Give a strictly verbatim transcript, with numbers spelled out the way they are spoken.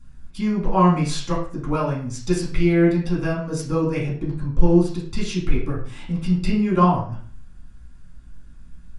Cube armies struck the dwellings, disappeared into them as though they had been composed of tissue paper, and continued on.